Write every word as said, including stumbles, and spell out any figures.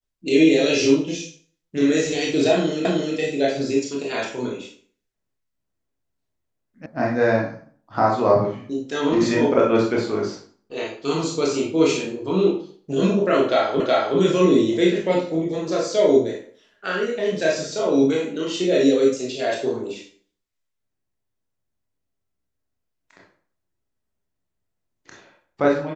Eu e ela juntos, no mês a gente usar muito, muito, a gente gasta duzentos e cinquenta reais por mês. Ainda é razoável. Então vamos dividindo para duas pessoas. É, então vamos supor assim, poxa, vamos, vamos comprar um carro, um carro, vamos evoluir. Em vez de transporte público, vamos usar só Uber. Ainda que a gente usasse só Uber, não chegaria a oitocentos reais por mês. Faz muito